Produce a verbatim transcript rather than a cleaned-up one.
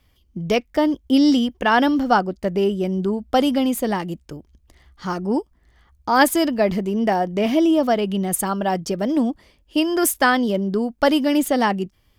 ಡೆಕ್ಕನ್ ಇಲ್ಲಿ ಪ್ರಾರಂಭವಾಗುತ್ತದೆ ಎಂದು ಪರಿಗಣಿಸಲಾಗಿತ್ತು ಹಾಗೂ ಆಸಿರ್ಗಢದಿಂದ ದೆಹಲಿಯವರೆಗಿನ ಸಾಮ್ರಾಜ್ಯವನ್ನು ಹಿಂದೂಸ್ತಾನ್ ಎಂದು ಪರಿಗಣಿಸಲಾಗಿತ್ತು.